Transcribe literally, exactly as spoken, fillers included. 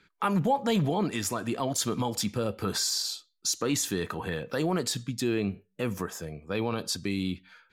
And what they want is like the ultimate multi-purpose space vehicle here. They want it to be doing everything. They want it to be